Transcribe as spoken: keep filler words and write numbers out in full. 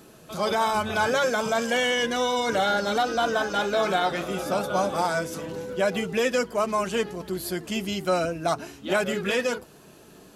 Notre-Dame, la la la la la la la la la la la la la résistance s'embrasse. Il y a du blé de quoi manger pour tous ceux qui vivent là. Il y a du blé de